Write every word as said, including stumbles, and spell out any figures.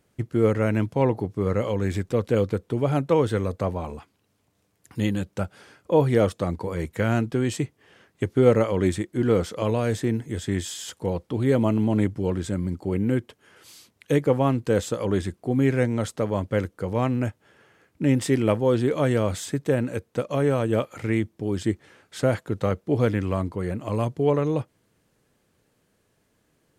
pyöräinen polkupyörä olisi toteutettu vähän toisella tavalla, niin että ohjaustanko ei kääntyisi ja pyörä olisi ylösalaisin ja siis koottu hieman monipuolisemmin kuin nyt, eikä vanteessa olisi kumirengasta, vaan pelkkä vanne, niin sillä voisi ajaa siten, että ajaja riippuisi sähkö- tai puhelinlankojen alapuolella